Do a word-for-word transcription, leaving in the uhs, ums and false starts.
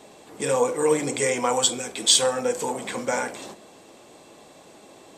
You know, early in the game, I wasn't that concerned. I thought we'd come back.